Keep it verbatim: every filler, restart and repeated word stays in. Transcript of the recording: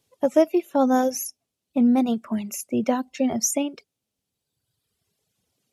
Olivi follows in many points the doctrine of Saint